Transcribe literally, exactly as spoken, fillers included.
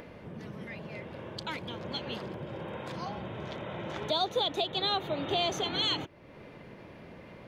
Right here. Alright, no, let me. Oh. Delta taking off from K S M F.